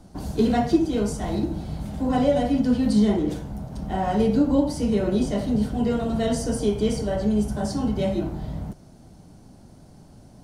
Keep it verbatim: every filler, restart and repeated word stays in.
Et il va quitter Ossaí pour aller à la ville de Rio de Janeiro. Euh, les deux groupes se réunissent afin de fonder une nouvelle société sous l'administration de Derion.